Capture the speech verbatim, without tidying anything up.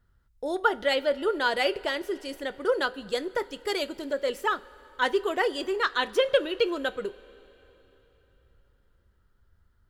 Uber డ్రైవర్లు నా ride cancel చేసినప్పుడు నాకు ఎంత తిక్కరేగుతుందో తెలుసా? అది కూడా ఏదైనా అర్జెంట్ మీటింగ్ ఉన్నప్పుడు.